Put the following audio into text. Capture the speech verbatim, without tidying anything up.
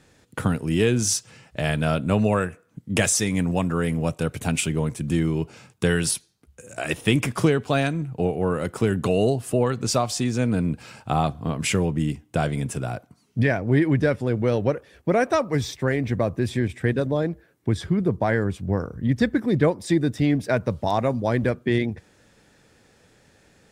currently is, and uh, no more guessing and wondering what they're potentially going to do. There's, I think, a clear plan or, or a clear goal for this offseason, and uh, I'm sure we'll be diving into that. Yeah, we, we definitely will. What what I thought was strange about this year's trade deadline was who the buyers were. You typically don't see the teams at the bottom wind up being